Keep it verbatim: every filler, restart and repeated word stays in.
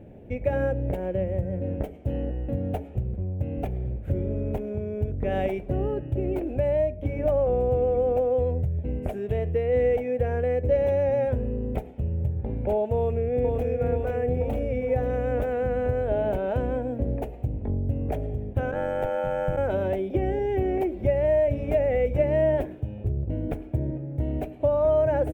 生き方で深いときめきをすべて委ねて赴くままにあイエイエイエイエイほら